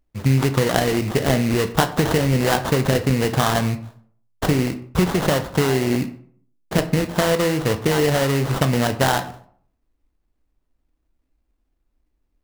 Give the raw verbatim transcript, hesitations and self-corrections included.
musical age, and you're practicing and you're actually taking the time to push yourself to technique hurdles or theory hurdles or something like that.